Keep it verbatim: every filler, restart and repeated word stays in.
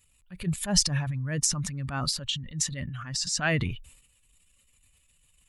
I confess to having read something about such an incident in high society.